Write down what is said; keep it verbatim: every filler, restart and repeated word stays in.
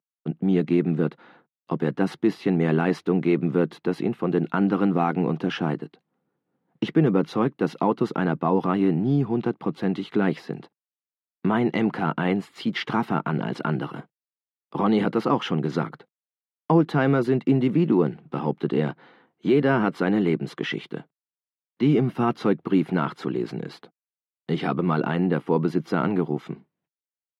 und mir geben wird, ob er das bisschen mehr Leistung geben wird, das ihn von den anderen Wagen unterscheidet. Ich bin überzeugt, dass Autos einer Baureihe nie hundertprozentig gleich sind. Mein M K eins zieht straffer an als andere. Ronny hat das auch schon gesagt. Oldtimer sind Individuen, behauptet er. Jeder hat seine Lebensgeschichte, die im Fahrzeugbrief nachzulesen ist. Ich habe mal einen der Vorbesitzer angerufen.